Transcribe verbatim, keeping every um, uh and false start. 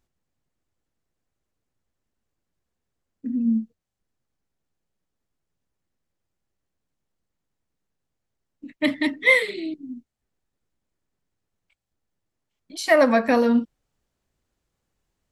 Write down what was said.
Hmm. İnşallah bakalım.